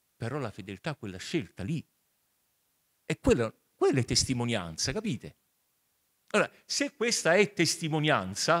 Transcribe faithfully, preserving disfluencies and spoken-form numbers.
però la fedeltà a quella scelta lì. E quella, quella è testimonianza, capite? Allora, se questa è testimonianza,